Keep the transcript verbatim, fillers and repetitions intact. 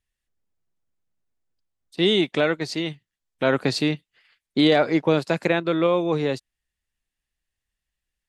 Sí, claro que sí, claro que sí. Y, a- y cuando estás creando logos y así,